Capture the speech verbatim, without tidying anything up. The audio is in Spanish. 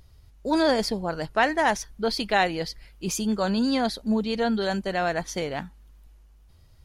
Uno de sus guardaespaldas, dos sicarios y cinco niños murieron durante la balacera.